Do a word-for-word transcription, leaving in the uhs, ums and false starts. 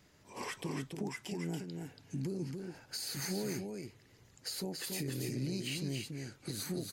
что у Пушкина был свой собственный личный звук.